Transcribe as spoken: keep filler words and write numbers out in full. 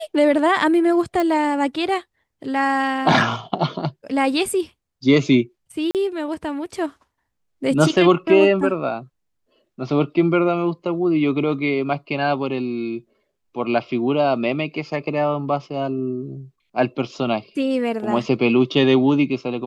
De verdad, a mí me gusta la vaquera, la, la Jessie. Jessie, Sí, me gusta mucho. De no sé chica por me qué en gusta. verdad. No sé por qué en verdad me gusta Woody. Yo creo que más que nada por el, por la figura meme que se ha creado en base al, al personaje. Sí, Como verdad. ese peluche de Woody que sale